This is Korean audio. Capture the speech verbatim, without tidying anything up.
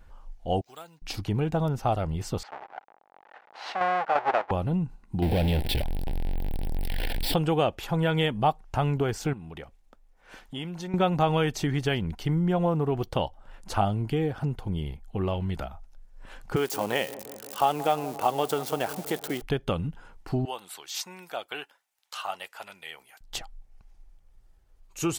억울한 죽임을 당한 사람이 있었습니다. 신각이라고 하는 무관이었죠. 선조가 평양에 막 당도했을 무렵 임진강 방어의 지휘자인 김명원으로부터 장계 한 통이 올라옵니다. 그 전에 한강 방어전선에 함께 투입됐던 부원수 신각을 탄핵하는 내용이었죠. 주상,